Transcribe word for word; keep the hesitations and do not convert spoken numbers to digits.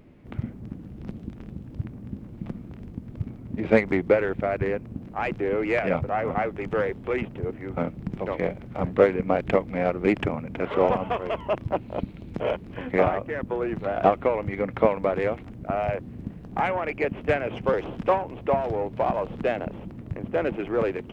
You think it'd be better if I did? I do, yes, yeah. But I, I would be very pleased to if you uh, okay, don't. I'm afraid it might talk me out of vetoing it. That's all I'm afraid of. Okay, I I'll, can't believe that. I'll call him. You going to call anybody else? Uh, I want to get Stennis first. Dalton Stahl will follow Stennis. And Stennis is really the